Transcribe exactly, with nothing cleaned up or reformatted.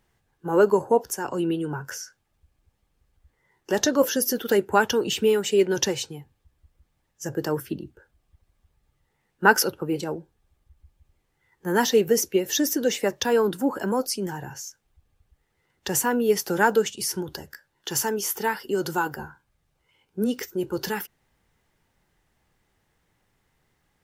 małego chłopca o imieniu Max. Dlaczego wszyscy tutaj płaczą i śmieją się jednocześnie? Zapytał Filip. Max odpowiedział. Na naszej wyspie wszyscy doświadczają dwóch emocji naraz. Czasami jest to radość i smutek, czasami strach i odwaga. Nikt nie potrafi